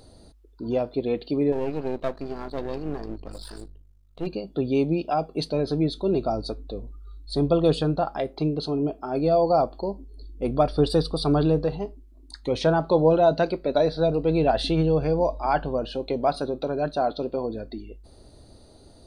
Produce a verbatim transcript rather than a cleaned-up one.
ये आपकी रेट की वैल्यू हो जाएगी, रेट आपकी यहाँ से आ जाएगी नाइन परसेंट। ठीक है, तो ये भी आप इस तरह से भी इसको निकाल सकते हो। सिंपल क्वेश्चन था, आई थिंक समझ में आ गया होगा आपको। एक बार फिर से इसको समझ लेते हैं। क्वेश्चन आपको बोल रहा था कि पैंतालीस हज़ार रुपये की राशि जो है वो आठ वर्षों के बाद सतहत्तर हज़ार चार सौ रुपये हो जाती है।